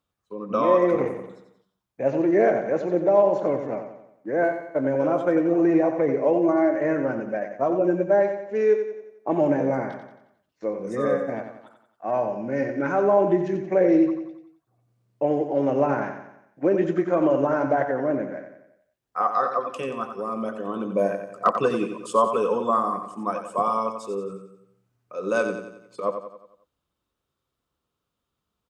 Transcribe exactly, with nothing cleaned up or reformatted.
That's where the dogs yeah. come from. That's what, yeah, that's where the dogs come from. Yeah, I mean, when I play Little League, I play O-line and running back. If I went in the backfield, I'm on that line. So, yes, yeah. Sir. Oh, man. Now, how long did you play on, on the line? When did you become a linebacker and running back? I, I became like a linebacker and running back. I played, so I played O-line from like five to eleven. So I